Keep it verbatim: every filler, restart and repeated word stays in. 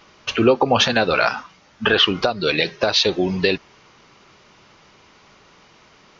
Postuló como senadora, resultando electa según del